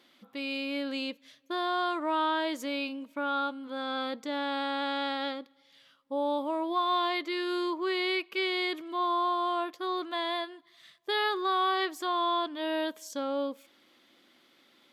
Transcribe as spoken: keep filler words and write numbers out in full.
believe the rising from the dead? Or why do wicked mortal men their lives on earth so